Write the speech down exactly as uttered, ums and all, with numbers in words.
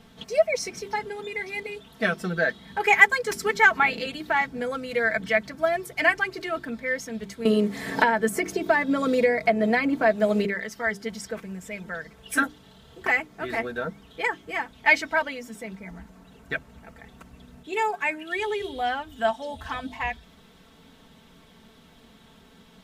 Do you have your sixty-five millimeter handy? Yeah, it's in the bag. Okay, I'd like to switch out my eighty-five millimeter objective lens, and I'd like to do a comparison between uh, the sixty-five millimeter and the ninety-five millimeter as far as digiscoping the same bird. Sure. Okay, okay. Easily done? Yeah, yeah. I should probably use the same camera. Yep. Okay. You know, I really love the whole compact